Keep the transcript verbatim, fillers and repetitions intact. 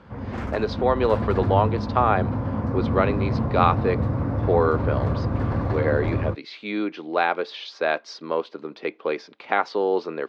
And this formula for the longest time was running these gothic horror films where you have these huge lavish sets. Most of them take place in castles, and they're